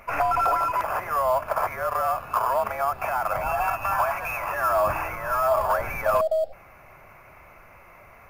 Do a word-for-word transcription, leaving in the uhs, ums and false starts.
zero, Sierra, Romeo, Charlie. twenty, zero, Sierra, radio.